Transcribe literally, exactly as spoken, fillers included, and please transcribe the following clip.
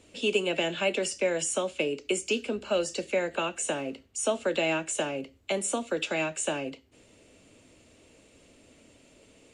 Heating of anhydrous ferrous sulfate is decomposed to ferric oxide, sulfur dioxide, and sulfur trioxide.